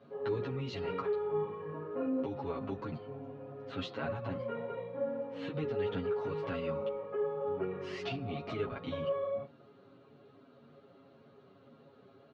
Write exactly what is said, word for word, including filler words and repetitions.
どうでもいいじゃないかと。僕は僕に、そしてあなたに、すべての人にこう伝えよう。好きに生きればいい。